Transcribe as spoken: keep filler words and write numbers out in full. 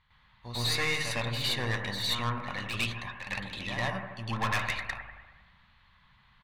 Posee servicio de atención para el turista, tranquilidad y buena pesca.